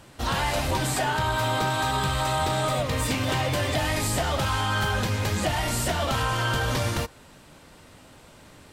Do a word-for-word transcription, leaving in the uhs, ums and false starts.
爱不烧，亲爱的燃烧吧，燃烧吧。